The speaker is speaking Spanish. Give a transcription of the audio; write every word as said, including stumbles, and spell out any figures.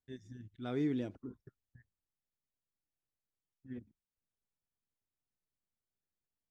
Sí, sí, la Biblia. Pues, sí.